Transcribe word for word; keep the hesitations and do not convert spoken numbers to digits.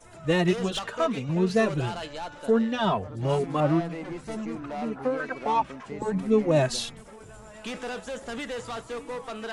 That it was coming was evident, for now, low muttered, we heard off toward the west.